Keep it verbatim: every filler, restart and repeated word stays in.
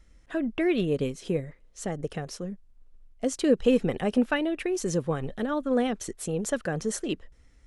"How dirty it is here," sighed the councillor. "As to a pavement, I can find no traces of one, and all the lamps, it seems, have gone to sleep."